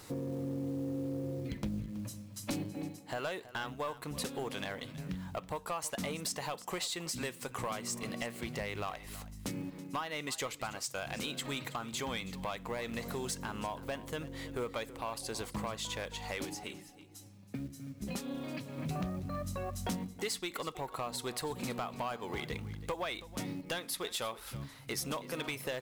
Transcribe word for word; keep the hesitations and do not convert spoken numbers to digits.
Hello and welcome to Ordinary, a podcast that aims to help Christians live for Christ in everyday life. My name is Josh Bannister, and each week I'm joined by Graham Nichols and Mark Bentham, who are both pastors of Christ Church, Haywards Heath. This week on the podcast we're talking about Bible reading. But wait, don't switch off. It's not going to be thirty